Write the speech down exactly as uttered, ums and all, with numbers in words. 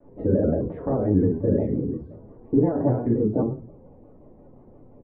to uh, try new things. You don't have to do something.